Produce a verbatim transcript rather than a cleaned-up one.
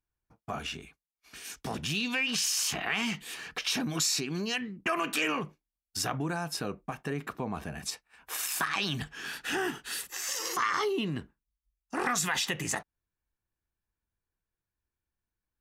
Paži. Podívej se, k čemu jsi mě donutil! Zaburácel Patrik Pomatenec. Fajn, fajn, rozvažte ty za...